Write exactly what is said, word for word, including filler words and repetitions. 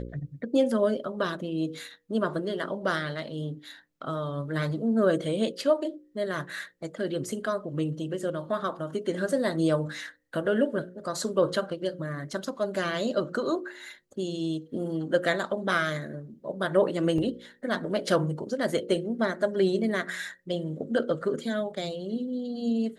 À, tất nhiên rồi, ông bà thì nhưng mà vấn đề là ông bà lại ờ, là những người thế hệ trước ấy, nên là cái thời điểm sinh con của mình thì bây giờ nó khoa học, nó tiên tiến hơn rất là nhiều. Có đôi lúc là cũng có xung đột trong cái việc mà chăm sóc con gái ở cữ. Thì ừ, được cái là ông bà ông bà nội nhà mình ấy, tức là bố mẹ chồng thì cũng rất là dễ tính và tâm lý, nên là mình cũng được ở cữ theo cái